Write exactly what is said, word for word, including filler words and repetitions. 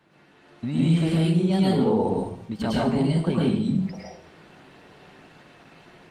Ini kayak ginian loh, dicampurnya kayak gini.